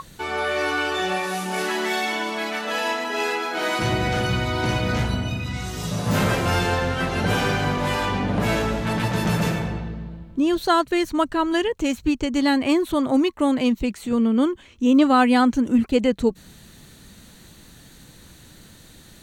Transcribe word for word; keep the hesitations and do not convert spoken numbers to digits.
New South Wales makamları tespit edilen en son omikron enfeksiyonunun yeni varyantın ülkede top